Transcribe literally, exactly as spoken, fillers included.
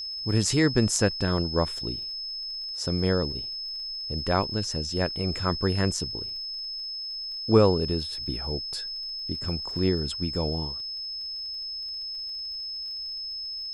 What has here been set down roughly, summarily, and doubtless as yet incomprehensibly, will, it is to be hoped, become clear as we go on.